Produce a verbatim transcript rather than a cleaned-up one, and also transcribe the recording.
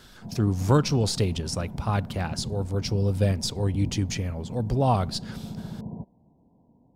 through virtual stages like podcasts or virtual events or YouTube channels or blogs.